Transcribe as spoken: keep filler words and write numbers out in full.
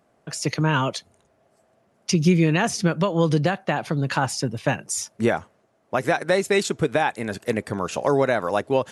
to come out to give you an estimate, but we'll deduct that from the cost of the fence. Yeah. Like that, they they should put that in a in a commercial or whatever. Like, well,